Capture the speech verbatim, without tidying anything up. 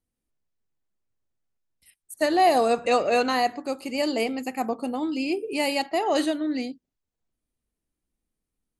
Você leu? Eu, eu, eu, na época, eu queria ler, mas acabou que eu não li, e aí até hoje eu não li.